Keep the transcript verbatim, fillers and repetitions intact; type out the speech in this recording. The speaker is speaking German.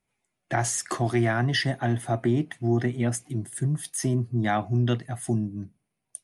Das koreanische Alphabet wurde erst im fünfzehnten Jahrhundert erfunden.